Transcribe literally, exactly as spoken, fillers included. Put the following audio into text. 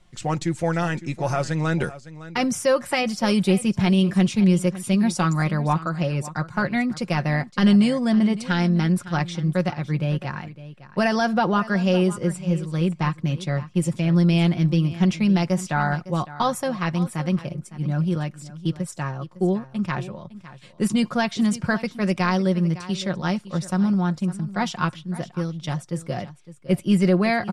six one two four nine, Equal Housing Lender. I'm so excited to tell you JCPenney and country music singer-songwriter Walker Hayes are partnering together on a new limited-time men's collection for the everyday guy. What I love about Walker Hayes is his laid-back nature. He's a family man and being a country megastar while also having seven kids. You know he likes to keep his style cool and casual. This new collection is perfect for the guy living the t-shirt life or someone wanting some fresh options that feel just as good. It's easy to wear,